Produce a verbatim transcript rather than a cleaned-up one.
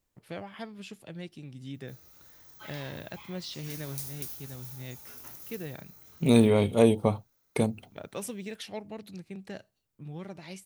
فحابب اشوف اماكن جديده، آه، اتمشى هنا وهناك هنا وهناك كده يعني. ايوه ايوه ايوه فاهم. كمل. انت اصلا بيجيلك شعور برضو انك انت مجرد عايز